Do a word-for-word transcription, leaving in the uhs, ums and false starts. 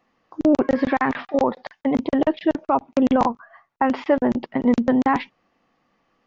Cool is ranked fourth in intellectual property law and seventh in international.